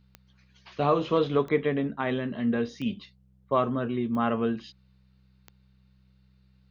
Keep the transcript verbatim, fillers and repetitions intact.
The house was located in Island under Siege, formerly Marvel's.